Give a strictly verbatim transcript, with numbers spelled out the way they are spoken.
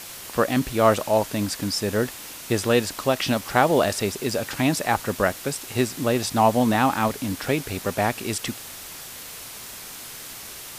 For N P R's All Things Considered, his latest collection of travel essays is A Trance After Breakfast. His latest novel, now out in trade paperback, is To